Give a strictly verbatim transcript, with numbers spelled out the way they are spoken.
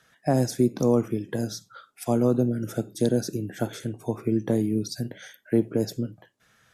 As with all filters, follow the manufacturer's instructions for filter use and replacement.